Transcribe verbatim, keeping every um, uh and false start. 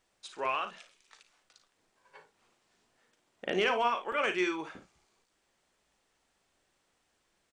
rod. And you know what? We're going to do